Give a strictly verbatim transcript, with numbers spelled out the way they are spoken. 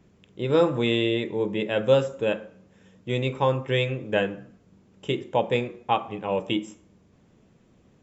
even we would be averse to unicorn drink that keeps popping up in our feeds